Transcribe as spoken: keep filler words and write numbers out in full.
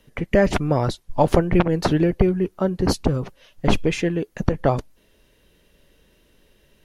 Detached mass often remains relatively undisturbed, especially at the top.